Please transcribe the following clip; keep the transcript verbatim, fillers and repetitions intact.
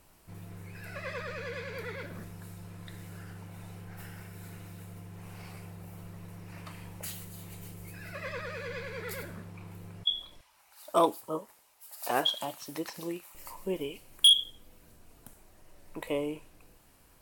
Oh, well, I accidentally quit it. Okay.